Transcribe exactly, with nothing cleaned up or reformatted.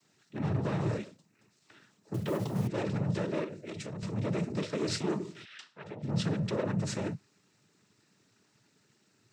Hecho,